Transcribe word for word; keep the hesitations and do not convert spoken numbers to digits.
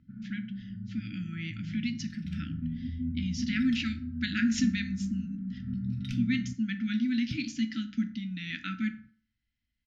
flytte, for at, øh, at flytte ind til København. Øh, så det er jo en sjov balance mellem sådan provinsen, men du er alligevel ikke helt sikret på din øh, arbejde